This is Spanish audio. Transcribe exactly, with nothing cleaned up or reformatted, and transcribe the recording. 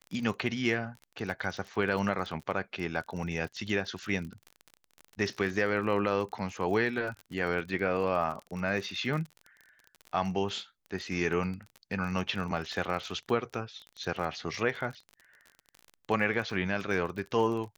y no quería que la casa fuera una razón para que la comunidad siguiera sufriendo. Después de haberlo hablado con su abuela y haber llegado a una decisión, ambos decidieron en una noche normal cerrar sus puertas, cerrar sus rejas, poner gasolina alrededor de todo